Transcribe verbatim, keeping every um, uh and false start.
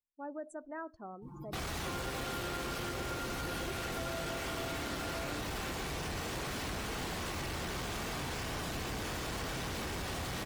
Why, what's up now, Tom? Said